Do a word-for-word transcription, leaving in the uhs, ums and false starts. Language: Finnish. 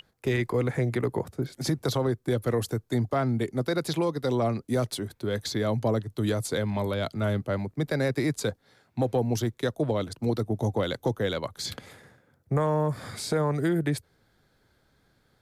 keikoille henkilökohtaisesti. Sitten sovittiin ja perustettiin bändi. No teidät siis luokitellaan jats-yhtyeeksi ja on palkittu jats-Emmalle ja näin päin, mutta miten Eeti itse mopon musiikkia kuvailisit muuten kuin kokeile, kokeilevaksi? No se on yhdist...